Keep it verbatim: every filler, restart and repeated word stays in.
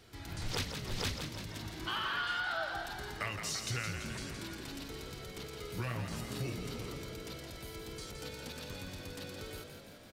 Outstanding. Round four.